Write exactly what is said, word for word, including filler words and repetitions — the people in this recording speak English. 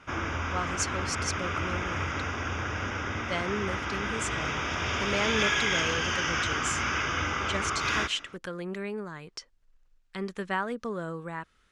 while his host spoke no word. Then, lifting his head, the man looked away over the ridges, just touched with the lingering light, and the valley below wrapped